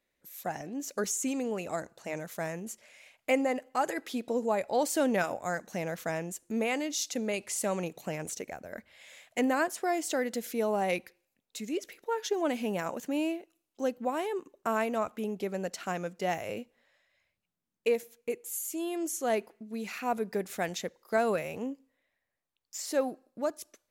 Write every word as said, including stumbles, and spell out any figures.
friends or seemingly aren't planner friends. And then other people who I also know aren't planner friends manage to make so many plans together. And that's where I started to feel like, do these people actually want to hang out with me? Like, why am I not being given the time of day if it seems like we have a good friendship growing? So what's